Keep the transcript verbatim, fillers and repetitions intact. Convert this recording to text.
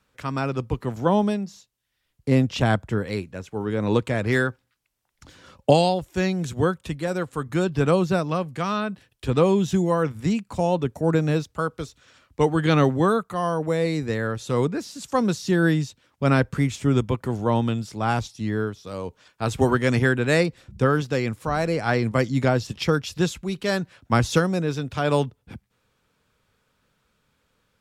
come out of the book of Romans in chapter eight. That's where we're going to look at here. All things work together for good to those that love God, to those who are the called according to his purpose. But we're going to work our way there. So this is from a series when I preached through the book of Romans last year. So that's what we're going to hear today, Thursday and Friday. I invite you guys to church this weekend. My sermon is entitled